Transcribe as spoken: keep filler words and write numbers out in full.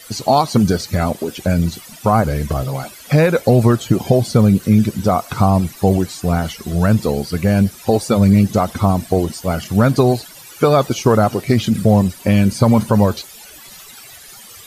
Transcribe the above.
this awesome discount, which ends Friday, by the way, head over to wholesalinginc.com forward slash rentals. Again, wholesalinginc.com forward slash rentals. Fill out the short application form, and someone from our